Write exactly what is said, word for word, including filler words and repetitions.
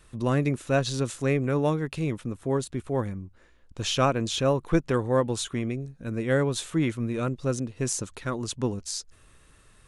Blinding flashes of flame no longer came from the forest before him. The shot and shell quit their horrible screaming, and the air was free from the unpleasant hiss of countless bullets.